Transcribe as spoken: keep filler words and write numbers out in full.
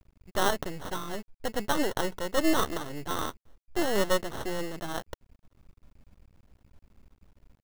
Darcy sighed, but the bunny oyster did not mind that. He really just assumed that